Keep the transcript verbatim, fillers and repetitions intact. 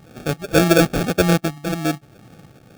É engraçado também.